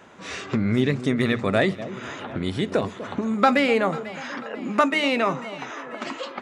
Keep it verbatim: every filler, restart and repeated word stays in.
Miren quién viene por ahí. Mi hijito. Bambino. Bambino.